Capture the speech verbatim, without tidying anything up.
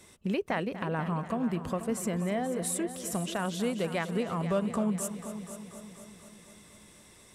Il est allé à la rencontre des professionnels, ceux qui sont chargés de garder en bonne condition